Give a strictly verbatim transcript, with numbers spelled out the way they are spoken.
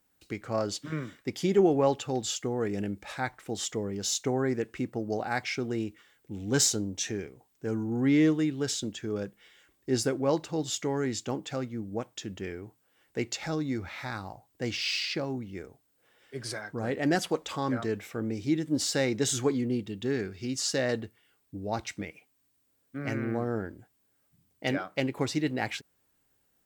because mm. the key to a well-told story, an impactful story, a story that people will actually listen to, they'll really listen to it, is that well-told stories don't tell you what to do. They tell you how. They show you. Exactly. Right? And that's what Tom yeah. did for me. He didn't say, this is what you need to do. He said, watch me mm. and learn. And, yeah. and of course, he didn't actually